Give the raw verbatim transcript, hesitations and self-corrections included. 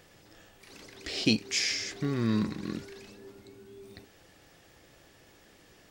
Peach. Hmm.